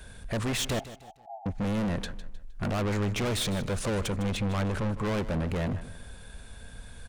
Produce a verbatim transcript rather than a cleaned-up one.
Every step with me in it, and I was rejoicing at the thought of meeting my little Gräuben again.